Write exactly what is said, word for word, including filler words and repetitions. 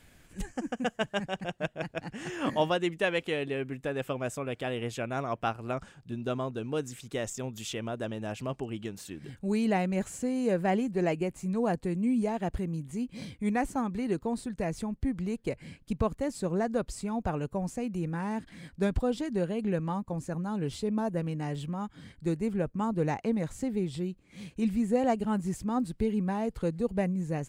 On va débuter avec le bulletin d'information locale et régionale en parlant d'une demande de modification du schéma d'aménagement pour Egan Sud. Oui, la M R C Vallée de la Gatineau a tenu hier après-midi une assemblée de consultation publique qui portait sur l'adoption par le Conseil des maires d'un projet de règlement concernant le schéma d'aménagement de développement de la M R C V G. Il visait l'agrandissement du périmètre d'urbanisation